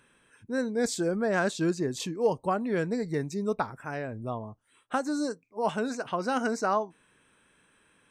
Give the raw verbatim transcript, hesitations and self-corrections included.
那那学妹还是学姐去，哇，管理员那个眼睛都打开了，你知道吗？他就是哇，很好像很想要